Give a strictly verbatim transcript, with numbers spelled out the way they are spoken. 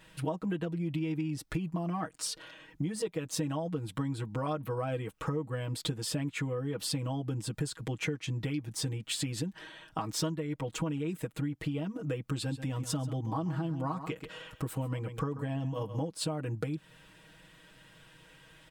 Welcome to W D A V's Piedmont Arts. Music at Saint Albans brings a broad variety of programs to the sanctuary of Saint Albans Episcopal Church in Davidson each season. On Sunday, April twenty-eighth at three p.m., they present the ensemble Mannheim Rocket, performing a program of Mozart and Beethoven.